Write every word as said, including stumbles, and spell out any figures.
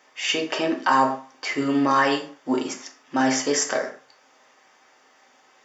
She came up to me with my sister.